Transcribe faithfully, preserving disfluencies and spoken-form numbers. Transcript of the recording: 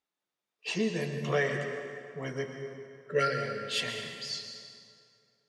He then played with the Graham James.